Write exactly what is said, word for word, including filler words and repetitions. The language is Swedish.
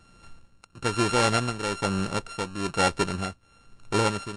Precis, och en annan grej som också bidrar till den här lånesyn